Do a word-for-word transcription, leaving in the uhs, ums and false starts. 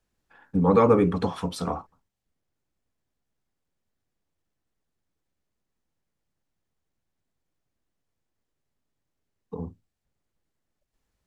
الموضوع ده بيبقى تحفة بصراحة.